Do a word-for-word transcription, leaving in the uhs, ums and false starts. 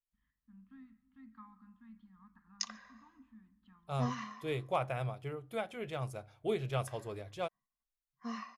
啊，对，挂单嘛，就是对啊，就是这样子啊，我也是这样操作的呀，这样。唉。